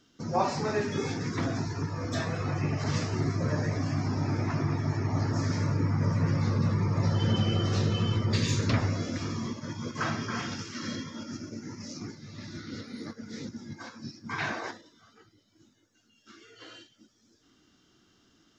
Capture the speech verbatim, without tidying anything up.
बॉक्समध्ये